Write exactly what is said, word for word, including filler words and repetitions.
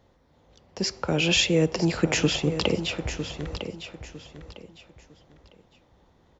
ты скажешь я это не хочу смотреть хочу смотреть хочу смотреть хочу смотреть